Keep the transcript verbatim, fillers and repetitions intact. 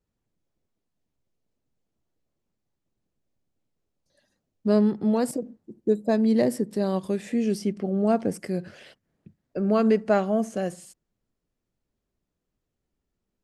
Ben, moi, cette, cette famille-là, c'était un refuge aussi pour moi parce que moi, mes parents, ça,